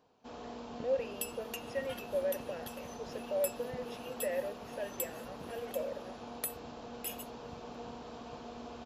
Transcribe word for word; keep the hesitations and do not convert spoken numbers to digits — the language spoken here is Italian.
Morì in condizioni di povertà e fu sepolto nel cimitero di Salviano, a Livorno.